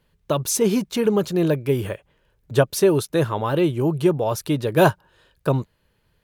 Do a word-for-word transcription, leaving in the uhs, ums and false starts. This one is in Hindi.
तब से ही चिढ़ मचने लग गई है जब से उसने हमारे योग्य बॉस की जगह कम